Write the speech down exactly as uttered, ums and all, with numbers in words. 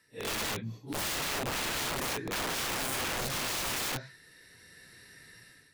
e, bu